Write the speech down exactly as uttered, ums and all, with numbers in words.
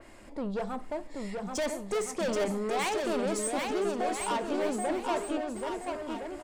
तो यहाँ पर जस्टिस के लिए न्याय के लिए सुप्रीम कोर्ट आर्टिकल एक सौ इकतालीस